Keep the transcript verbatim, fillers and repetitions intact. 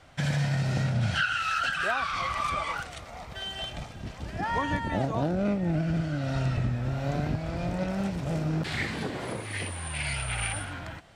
Ja. Może piso.